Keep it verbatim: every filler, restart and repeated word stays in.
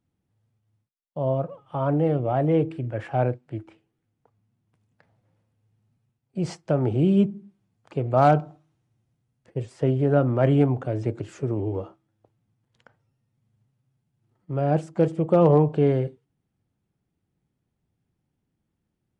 और आने वाले की बशारत भी थी। इस तमहीद के बाद फिर सैयदा मरियम का जिक्र शुरू हुआ। मैं अर्ज़ कर चुका हूँ कि